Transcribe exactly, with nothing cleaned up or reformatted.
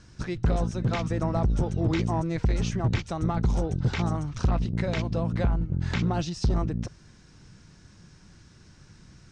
Tricords gravés dans la peau, oui en effet, je suis un putain de macro, un trafiqueur d'organes, magicien des